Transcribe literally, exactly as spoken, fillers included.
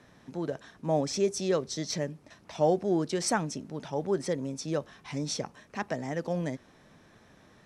部的某些肌肉支撑，头部就上颈部头部的这里面肌肉很小，它本来的功能